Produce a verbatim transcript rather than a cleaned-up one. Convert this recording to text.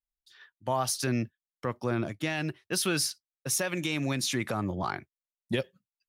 Boston, Brooklyn. Again, this was a seven game win streak on the line. Yep.